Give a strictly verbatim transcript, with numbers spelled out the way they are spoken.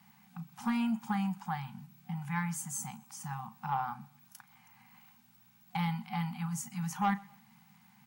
plain, plain, plain, and very succinct. So, um, and and it was it was hard.